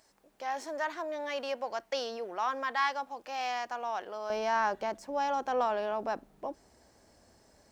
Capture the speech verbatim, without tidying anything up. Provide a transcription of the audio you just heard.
แกฉันจะทำยังไงดีปกติอยู่รอดมาได้ก็เพราะแกตลอดเลยอ่ะแกช่วยเราตลอดเลยเราแบบ